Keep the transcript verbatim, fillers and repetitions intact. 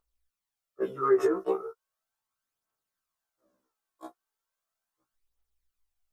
that you were joking.